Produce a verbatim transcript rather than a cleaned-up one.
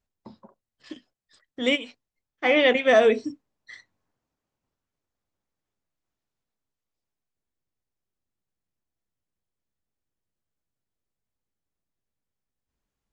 ليه؟ حاجة غريبة قوي.